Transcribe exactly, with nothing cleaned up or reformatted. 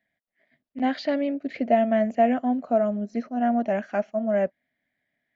نقشم این بود که در منظر عام کارآموزی کنم و در خفا مربی